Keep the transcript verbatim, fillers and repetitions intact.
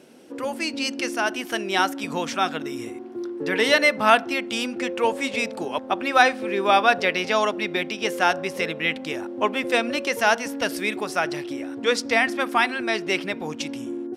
Trophy जीत के साथ ही संन्यास की घोषणा कर दी है। जडेजा ने भारतीय टीम की ट्रॉफी जीत को अपनी वाइफ रिवाबा जडेजा और अपनी बेटी के साथ भी सेलिब्रेट किया और अपनी फैमिली के साथ इस तस्वीर को साझा किया जो स्टैंड्स में फाइनल मैच देखने पहुंची थी।